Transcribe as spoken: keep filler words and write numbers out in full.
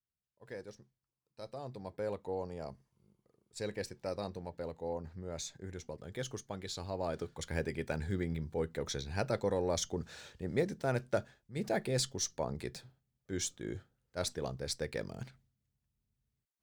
okei, että jos tämä taantumapelko on, ja selkeästi tämä taantumapelko on myös Yhdysvaltojen keskuspankissa havaitu, koska he teki tämän hyvinkin poikkeuksellisen hätäkoronlaskun, niin mietitään, että mitä keskuspankit pystyy tässä tilanteessa tekemään?